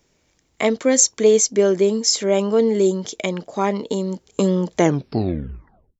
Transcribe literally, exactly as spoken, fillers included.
Empress Place Building Serangoon Link and Kwan Im Tng Temple